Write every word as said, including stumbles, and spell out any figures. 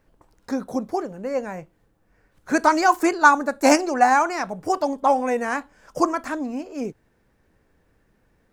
คือคุณพูดอย่างนั้นได้ยังไงคือตอนนี้ออฟฟิศเรามันจะเจ๊งอยู่แล้วเนี่ยผมพูดตรงๆเลยนะคุณมาทำอย่างนี้อีก